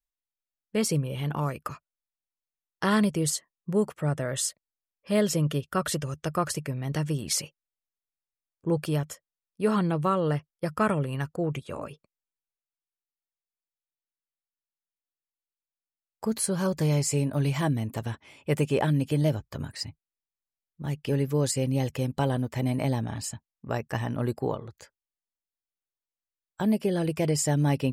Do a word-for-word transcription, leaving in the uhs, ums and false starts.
Vesimiehen aika. Äänitys Book Brothers, Helsinki kaksituhattakaksikymmentäviisi. Lukijat Johanna Valle ja Karoliina Kudjoi. Kutsu hautajaisiin oli hämmentävä ja teki Annikin levottomaksi. Maikki oli vuosien jälkeen palannut hänen elämäänsä, vaikka hän oli kuollut. Annikilla oli kädessään Maikin